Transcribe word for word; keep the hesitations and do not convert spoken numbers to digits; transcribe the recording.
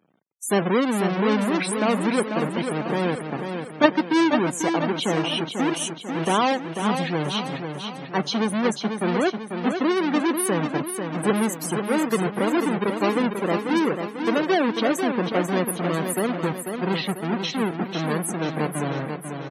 Со временем мой муж стал директором этого проекта. Так и появился обучающий курс «Дао от женщины». А через несколько лет и тренинговый центр, где мы с психологами проводим групповые терапии, помогая участникам познать самооценку, решить личные и финансовые проблемы.